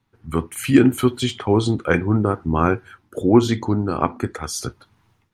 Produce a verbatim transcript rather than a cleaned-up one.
Wird vierundvierzigtausendeinhundert Mal pro Sekunde abgetastet.